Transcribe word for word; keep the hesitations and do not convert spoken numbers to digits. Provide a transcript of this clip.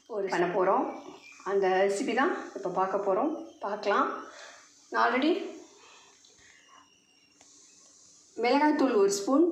ஒரு பண்ண போகிறோம். அந்த ரெசிபி தான் இப்போ பார்க்க போகிறோம். பார்க்கலாம். நான் ஆல்ரெடி மிளகாய்த்தூள் ஒரு ஸ்பூன்,